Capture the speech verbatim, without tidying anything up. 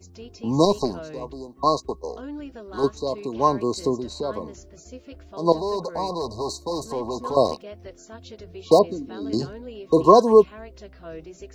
Nothing shall be impossible. Luke chapter one, verse thirty-seven. And the Lord honored his faithful request. Secondly, the brother of